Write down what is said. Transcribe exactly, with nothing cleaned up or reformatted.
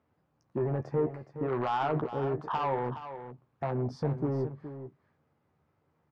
You're going to take your rag or your towel and simply